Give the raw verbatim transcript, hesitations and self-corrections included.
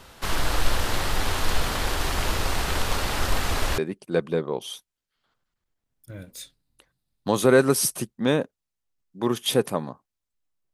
Dedik leblebi olsun. Evet. Mozzarella stick mi? Bruschetta mı?